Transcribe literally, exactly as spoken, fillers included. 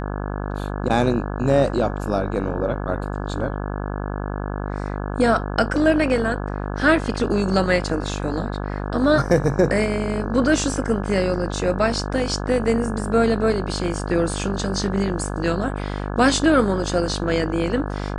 Yani ne yaptılar genel olarak marketingçiler? Ya akıllarına gelen her fikri uygulamaya çalışıyorlar. Ama eee, bu da şu sıkıntıya yol açıyor. Başta işte Deniz biz böyle böyle bir şey istiyoruz. Şunu çalışabilir misin diyorlar. Başlıyorum onu çalışmaya diyelim.